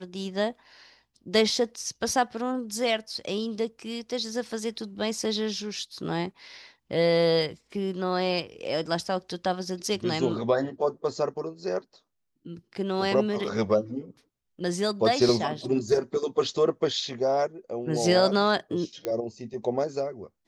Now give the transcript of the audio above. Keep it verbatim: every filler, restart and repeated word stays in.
perdida, deixa-te passar por um deserto, ainda que estejas a fazer tudo bem, seja justo, não é? Eh, que não é, é- lá está o que tu estavas a dizer, que não é, Mas o rebanho pode passar por um deserto. que não O é, próprio mere- rebanho mas ele pode ser deixa levado as por um deserto pelo pastor para chegar a um Mas ele oásis, não, para chegar a um sítio com mais água.